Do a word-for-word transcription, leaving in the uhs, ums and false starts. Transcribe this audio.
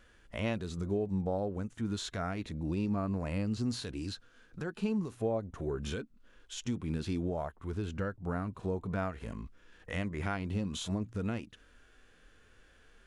And as the golden ball went through the sky to gleam on lands and cities, there came the fog towards it, stooping as he walked with his dark brown cloak about him, and behind him slunk the knight.